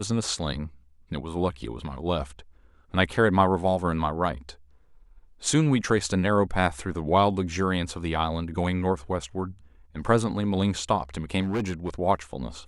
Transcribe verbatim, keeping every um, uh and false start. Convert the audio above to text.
was in a sling, and it was lucky it was my left, and I carried my revolver in my right. Soon we traced a narrow path through the wild luxuriance of the island, going northwestward, and presently M'ling stopped and became rigid with watchfulness.